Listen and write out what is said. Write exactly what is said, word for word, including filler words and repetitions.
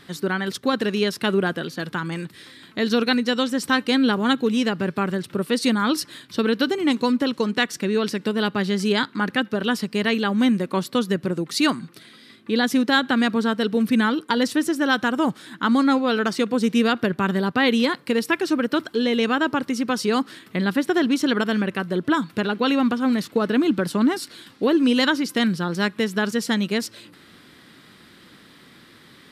durant els quatre dies que ha durat el certamen. Els organitzadors destaquen la bona acollida per part dels professionals, sobretot tenint en compte el context que viu el sector de la pagesia, marcat per la sequera i l'augment de costos de producció. I la ciutat també ha posat el punt final a les festes de la tardor, amb una valoració positiva per part de la paeria, que destaca sobretot l'elevada participació en la festa del vi celebrada al Mercat del Pla, per la qual hi van passar unes quatre mil persones, o el miler d'assistents als actes d'arts escèniques